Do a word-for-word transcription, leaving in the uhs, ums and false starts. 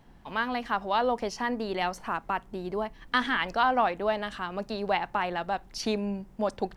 มากเลยค่ะเพราะว่าโลเคชั่นดีแล้วสถาปัตย์ดีด้วยอาหารก็อร่อยด้วยนะคะเมื่อกี้แวะไปแล้วแบบชิมหมดทุก